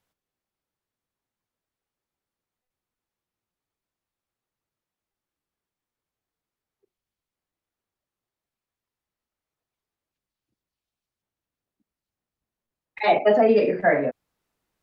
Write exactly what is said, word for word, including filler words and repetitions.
Right, that's how you get your cardio.